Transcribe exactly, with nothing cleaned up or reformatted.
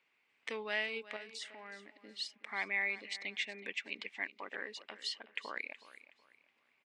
The way buds form is the primary distinction between different orders of Suctoria.